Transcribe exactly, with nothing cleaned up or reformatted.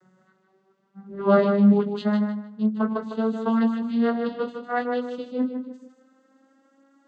No hay mucha información sobre su vida en los años siguientes.